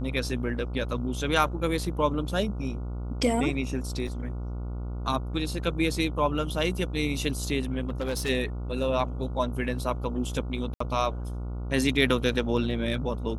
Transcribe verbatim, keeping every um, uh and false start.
ने कैसे बिल्डअप किया था बूस्टर भी, आपको कभी ऐसी प्रॉब्लम्स आई थी क्या अपने इनिशियल स्टेज में? आपको जैसे कभी ऐसी प्रॉब्लम्स आई थी अपने इनिशियल स्टेज में, मतलब ऐसे मतलब आपको कॉन्फिडेंस आपका बूस्टअप नहीं होता था, आप हेजिटेट होते थे बोलने में बहुत लोग,